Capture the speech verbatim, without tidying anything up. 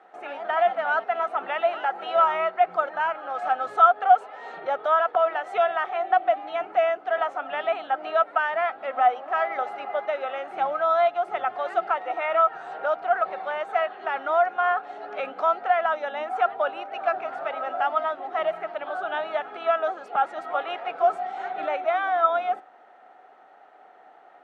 Facilitar el debate en la Asamblea Legislativa es recordarnos a nosotros y a toda la población la agenda pendiente dentro de la Asamblea Legislativa para erradicar los tipos de violencia. Uno de ellos el acoso callejero, el otro lo que puede ser la norma en contra de la violencia política que experimentamos las mujeres que tenemos una vida activa en los espacios políticos, y la idea de hoy es